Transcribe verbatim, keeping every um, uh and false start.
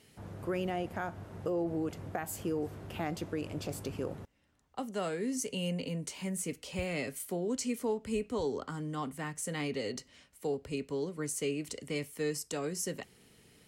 Greenacre, Earlwood, Bass Hill, Canterbury and Chester Hill. Of those in intensive care, forty-four people are not vaccinated. Four people received their first dose of